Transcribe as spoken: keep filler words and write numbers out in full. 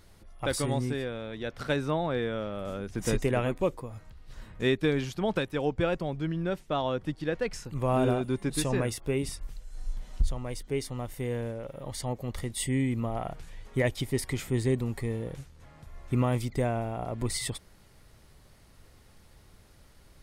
T'as commencé euh, il y a treize ans et euh, c'était la époque quoi. Et justement t'as été repéré toi en deux mille neuf par euh, Tequila Tex voilà, de, de T T C. Sur MySpace. Sur MySpace on a fait, euh, on s'est rencontrés dessus, il m'a, il a kiffé ce que je faisais donc euh, il m'a invité à, à bosser sur